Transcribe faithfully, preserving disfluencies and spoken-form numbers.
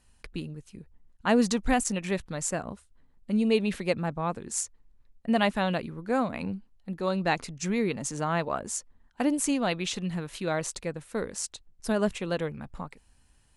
being with you. I was depressed and adrift myself, and you made me forget my bothers. And then I found out you were going, and going back to dreariness as I was. I didn't see why we shouldn't have a few hours together first, so I left your letter in my pocket.